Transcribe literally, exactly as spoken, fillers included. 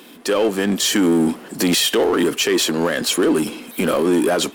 delve into the story of Chasing Rents, really, you know, as a